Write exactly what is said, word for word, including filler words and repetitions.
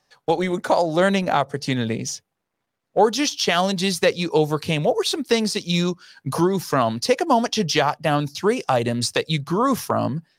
what we would call learning opportunities, or just challenges that you overcame? What were some things that you grew from? Take a moment to jot down three items that you grew from